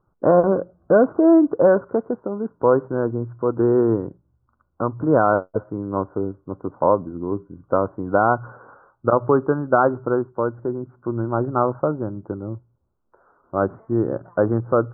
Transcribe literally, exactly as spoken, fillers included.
É, eu acho que é, eu acho que é questão do esporte, né? A gente poder ampliar, assim, nossos, nossos hobbies, gostos e tal, assim, dar, dar oportunidade para esportes que a gente, tipo, não imaginava fazendo, entendeu? Eu acho que a gente só